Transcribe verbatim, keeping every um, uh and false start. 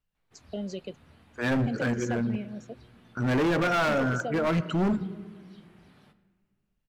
كلام زي كده. فهمت. طيب انا ليا بقى اي اي تول